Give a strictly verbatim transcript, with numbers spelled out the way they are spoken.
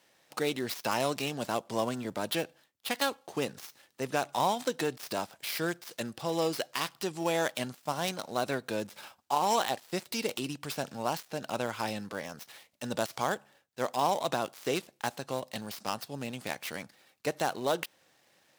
Upgrade your style game without blowing your budget? Check out Quince. They've got all the good stuff, shirts and polos, activewear, and fine leather goods, all at fifty to eighty percent less than other high-end brands. And the best part? They're all about safe, ethical, and responsible manufacturing. Get that luxury